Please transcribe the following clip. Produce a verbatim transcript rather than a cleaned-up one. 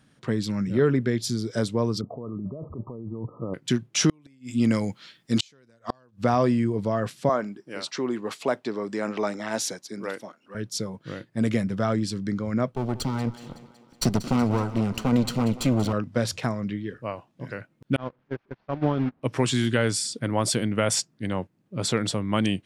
appraisal on a yeah. yearly basis, as well as a quarterly desk appraisal, right. to truly, you know, ensure that our value of our fund yeah. is truly reflective of the underlying assets in right. the fund, right? So, right. and again, the values have been going up over time to the point where, you know, twenty twenty-two was our best calendar year. Wow. Okay. Yeah. Now, if, if someone approaches you guys and wants to invest, you know, a certain sum of money,